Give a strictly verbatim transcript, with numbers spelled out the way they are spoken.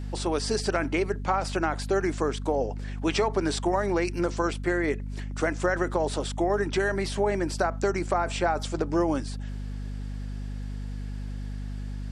Also assisted on David Pasternak's thirty-first goal, which opened the scoring late in the first period. Trent Frederick also scored, and Jeremy Swayman stopped thirty-five shots for the Bruins.